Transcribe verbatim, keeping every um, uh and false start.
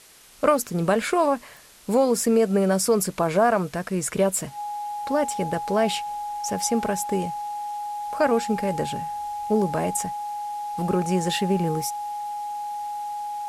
Роста небольшого, волосы медные на солнце пожаром так и искрятся. Платье да плащ совсем простые. Хорошенькая даже, улыбается. В груди зашевелилась.